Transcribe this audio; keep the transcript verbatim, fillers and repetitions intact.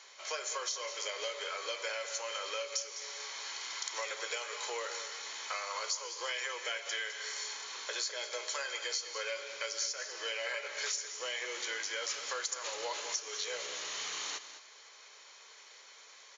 I play first off because I love it. I love to have fun. I love to run up and down the court. Um, I told Grant Hill back there, I just got done playing against him, but as a second grader, I had a Piston Grant Hill jersey. That was the first time I walked into a gym.